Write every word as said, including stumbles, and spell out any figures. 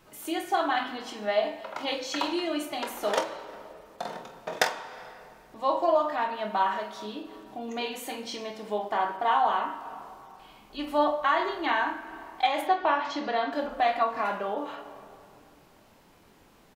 Se a sua máquina tiver, retire o extensor. Vou colocar a minha barra aqui com meio centímetro voltado para lá e vou alinhar esta parte branca do pé calcador